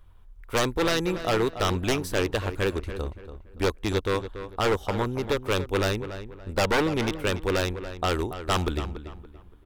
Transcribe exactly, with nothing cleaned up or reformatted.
Trampolining আৰু tumbling চাৰিটা শাখাৰে গঠিত: ব্যক্তিগত আৰু সমন্বিত ট্ৰেম্পলাইন, ডাবল মিনি ট্ৰেম্পলাইন আৰু টাম্বলিং।